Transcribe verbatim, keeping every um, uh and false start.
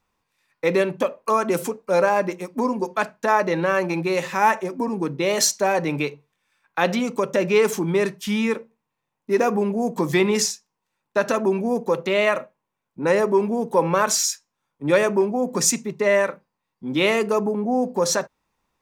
eɗen toɗɗoɗe fuɗɗorade e ɓurgo ɓattade nange nge ha e ɓurgo destade nge. Adi ko tagefu Mercure, ɗiɗaɓu ngu ko Venus, tataɓu ngu ko Terre, nayaɓu ngu ko Mars, njoyaɓu ngu ko Jupiter, njeegaɓu ngu ko Saturne.